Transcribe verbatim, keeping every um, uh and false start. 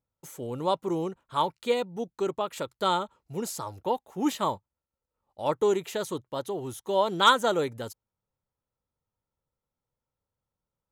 Phone वापरून हांव cab book करपाक शकतां म्हूण सामको खूश हांव. ऑटो रिक्षा सोदपाचो हुस्को ना जालो एकदांचो.